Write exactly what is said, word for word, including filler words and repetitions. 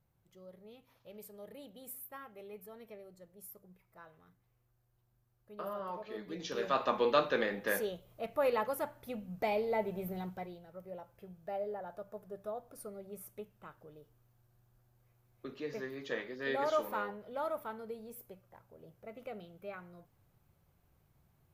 giorni e mi sono rivista delle zone che avevo già visto con più calma. Quindi ho fatto Ah, proprio ok, di quindi ce l'hai più. fatta abbondantemente. Sì, e poi la cosa più bella di Disneyland Parima, proprio la più bella, la top of the top, sono gli spettacoli. Che, Per- se- cioè, che, se- che Loro sono? fan- loro fanno degli spettacoli, praticamente hanno